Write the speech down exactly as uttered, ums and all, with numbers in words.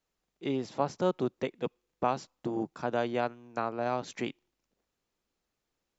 it is faster to take the bus to Kadayanallur Street